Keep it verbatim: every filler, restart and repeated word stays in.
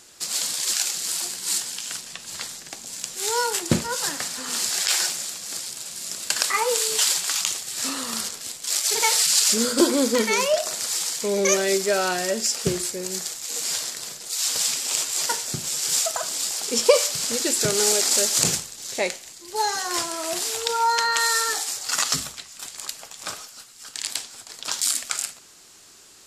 Oh my gosh, Kason. You just don't know what to... Okay. Whoa, what?